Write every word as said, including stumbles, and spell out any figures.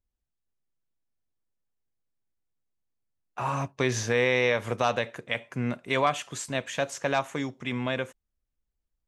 Ah, pois é, a verdade é que, é que n- eu acho que o Snapchat se calhar foi o primeiro a